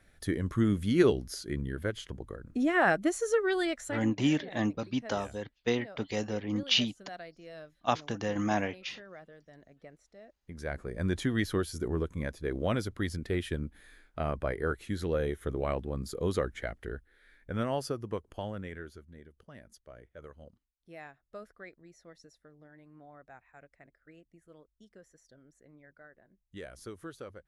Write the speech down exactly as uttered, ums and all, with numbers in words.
to improve yields in your vegetable garden. Yeah, this is a really exciting Randhir and Babita were paired together in Jeet after their marriage. Exactly. And the two resources that we're looking at today, one is a presentation uh, by Eric Husele for the Wild Ones Ozark chapter, and then also the book Pollinators of Native Plants by Heather Holm. Yeah, both great resources for learning more about how to kind of create these little ecosystems in your garden. Yeah, so first off,